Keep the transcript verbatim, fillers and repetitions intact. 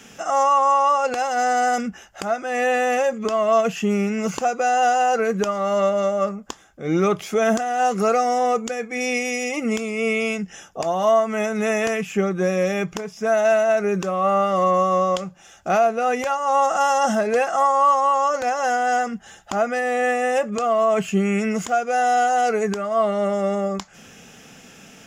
عالم همه باشین خبردار، لطف حق را ببینین آمنه شده پسردار. الا یا اهل عالم همه باشین خبردار،